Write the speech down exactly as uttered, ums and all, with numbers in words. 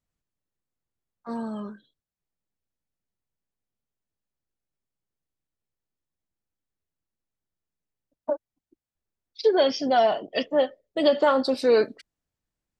哦，是的，是的，而且那个酱就是